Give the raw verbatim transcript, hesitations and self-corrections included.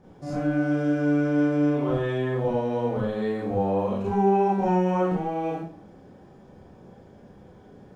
思为我为我主国主。